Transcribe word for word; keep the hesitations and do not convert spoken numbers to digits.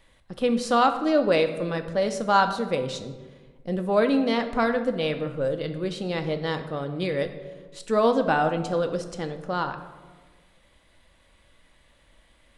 I came softly away from my place of observation, and avoiding that part of the neighborhood and wishing I had not gone near it, strolled about until it was ten o'clock.